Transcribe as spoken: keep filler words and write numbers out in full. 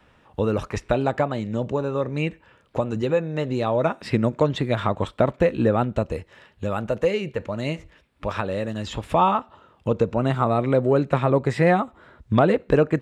o de los que está en la cama y no puede dormir, cuando lleves media hora, si no consigues acostarte, levántate. Levántate y te pones pues, a leer en el sofá o te pones a darle vueltas a lo que sea, ¿vale? Pero que